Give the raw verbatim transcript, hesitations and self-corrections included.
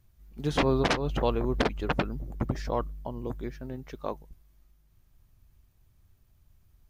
This was the first Hollywood feature film to be shot on location in Chicago.